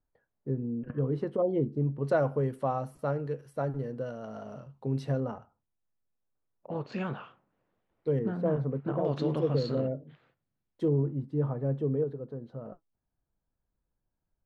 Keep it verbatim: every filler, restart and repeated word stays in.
嗯，有一些专业已经不再会发三个三年的工签了。哦，这样的啊。对，那那像什么计那澳洲的算机这话是种的，就已经好像就没有这个政策了。